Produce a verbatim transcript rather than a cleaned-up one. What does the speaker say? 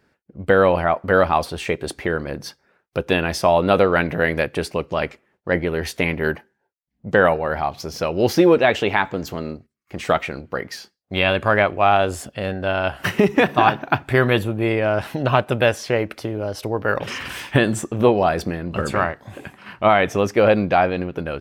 barrel barrel houses shaped as pyramids. But then I saw another rendering that just looked like regular standard barrel warehouses. So we'll see what actually happens when construction breaks. Yeah, they probably got wise and uh, thought pyramids would be uh, not the best shape to uh, store barrels. Hence the wise man bourbon. That's right. All right, so let's go ahead and dive in with the notes.